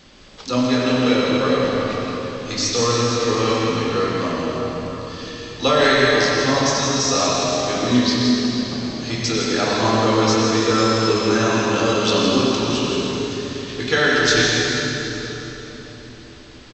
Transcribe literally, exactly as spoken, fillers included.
Don't get no paper, bro. He started to throw open the grapevine. Larry was constantly silent with music. He took Alejandro Escobedo, Lou Brown, and others on the wood tours with him. The characters he